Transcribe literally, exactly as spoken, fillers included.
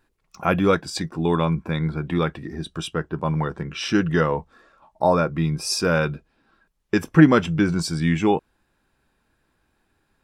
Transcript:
I do like to seek the Lord on things. I do like to get his perspective on where things should go. All that being said, it's pretty much business as usual.